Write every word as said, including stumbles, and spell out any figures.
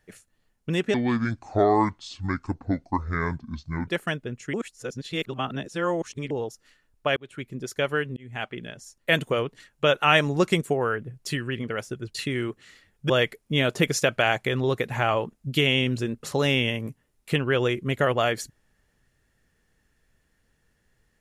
Manipulating cards to make a poker hand is no different than treats tools by which we can discover new happiness. End quote. But I'm looking forward to reading the rest of the two. Like, you know, take a step back and look at how games and playing can really make our lives